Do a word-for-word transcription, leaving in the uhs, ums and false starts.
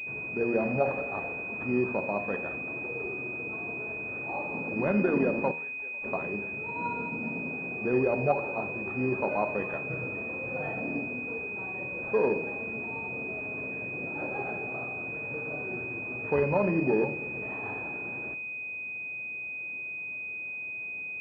they were mocked as slaves of Africa. When they were suffering genocide, they were mocked as the Jews of Africa. So, for a non-Igbo,